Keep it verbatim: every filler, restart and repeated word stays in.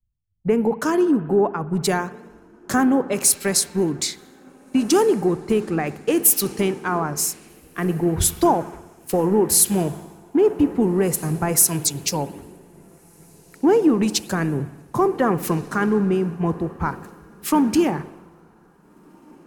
Dem go carry you go Abuja Kano Express Road. The journey go take like eight to ten hours and e go stop for road small make people rest and buy something chop. When you reach Kano, come down from Kano main motor park. From there,